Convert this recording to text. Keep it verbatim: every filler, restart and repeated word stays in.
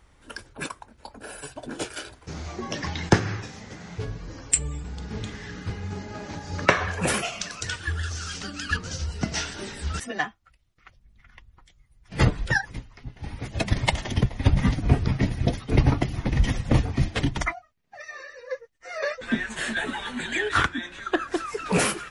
Bismillah.